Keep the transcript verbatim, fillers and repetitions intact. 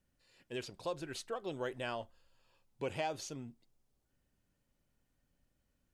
And there's some clubs that are struggling right now, but have some